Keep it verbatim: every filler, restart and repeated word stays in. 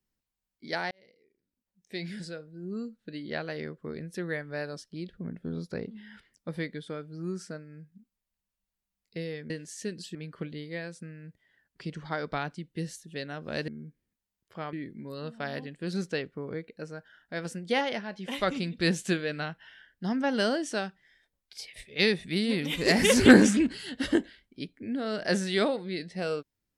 jeg fik jo så at vide, fordi jeg lagde jo på Instagram, hvad der skete på min fødselsdag, mm. og fik jo så at vide sådan, øh, med en sindssyg, min kollega sådan, okay, du har jo bare de bedste venner, hvor er det fra en måde at fejre din fødselsdag på, ikke? Altså, og jeg var sådan, ja, jeg har de fucking bedste venner. Nå, men hvad lavede I så? Det vi, altså sådan, ikke noget, altså jo, vi havde